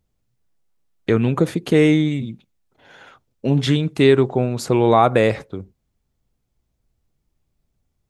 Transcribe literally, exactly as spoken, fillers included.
Eu nunca fiquei um dia inteiro com o celular aberto.